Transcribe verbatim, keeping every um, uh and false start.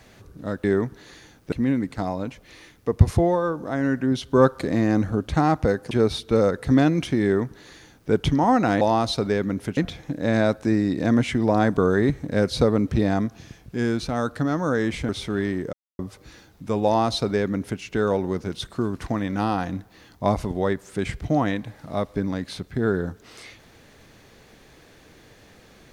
uh, the community college. But before I introduce Brooke and her topic, just uh, commend to you that tomorrow night, LAWSA, they have been featured at the M S U Library at seven p.m. is our commemoration anniversary of the loss of the Edmund Fitzgerald with its crew of twenty-nine off of Whitefish Point up in Lake Superior.